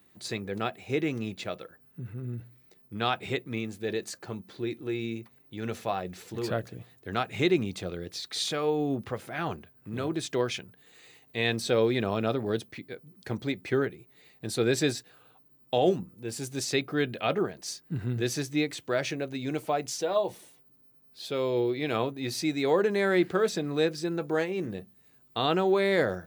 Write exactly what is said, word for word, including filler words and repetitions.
They're not hitting each other. Mm-hmm. Not hit means that it's completely unified, fluid. Exactly. They're not hitting each other. It's so profound, no yeah. distortion. And so, you know, in other words, pu- complete purity. And so this is Om. This is the sacred utterance. Mm-hmm. This is the expression of the unified self. So, you know, you see the ordinary person lives in the brain, unaware,